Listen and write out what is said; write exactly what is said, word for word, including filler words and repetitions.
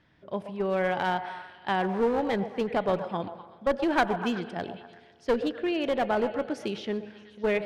of your uh, uh, room and think about home, but you have it digitally. So he created a value proposition where